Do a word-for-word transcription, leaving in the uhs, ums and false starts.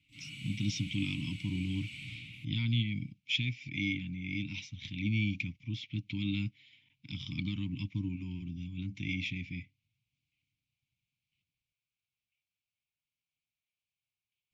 انت لسه بتقول على ابر ولور، يعني شايف ايه؟ يعني ايه الاحسن، خليني كبرو سبليت ولا أخ- اجرب الابر ولور ده، ولا انت ايه شايف ايه؟